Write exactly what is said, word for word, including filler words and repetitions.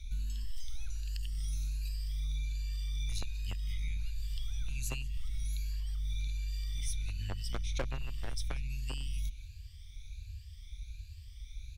Is it? Yep, here we go. Easy. At least we didn't have as much trouble as finding the